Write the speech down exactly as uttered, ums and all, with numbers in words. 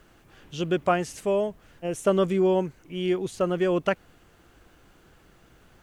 żeby państwo stanowiło i ustanawiało tak